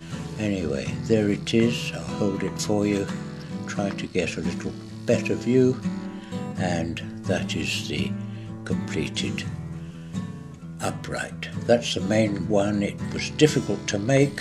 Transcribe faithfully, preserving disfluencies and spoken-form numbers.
Anyway, there it is. I'll hold it for you, try to get a little better view, and that is the completed upright. That's the main one. It was difficult to make.